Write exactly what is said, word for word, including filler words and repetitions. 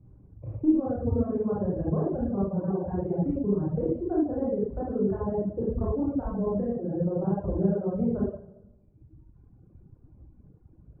I vă recomand toate întrebări pentru a vă da ocazia să-i cunoașteți și să înțelegeți felul în care își propun să abordeze rezolvarea problemelor din